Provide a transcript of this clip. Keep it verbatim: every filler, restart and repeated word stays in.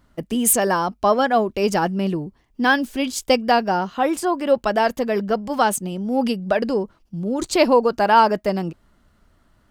ಪ್ರತೀ ಸಲ power outage ಆದ್ಮೇಲೂ ನಾನ್ fridge ತೆಗ್ದಾಗ ಹಳ್ಸೋಗಿರೋ ಪದಾರ್ಥಗಳ್ ಗಬ್ಬು ವಾಸ್ನೆ ಮೂಗಿಗ್ ಬಡ್ದು ಮೂರ್ಛೆ ಹೋಗೋ ಥರ ಆಗತ್ತೆ ನಂಗೆ.